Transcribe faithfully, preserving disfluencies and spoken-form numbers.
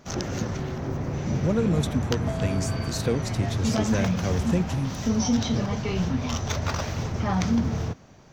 One of the most important things that the Stoics teach us is that our thinking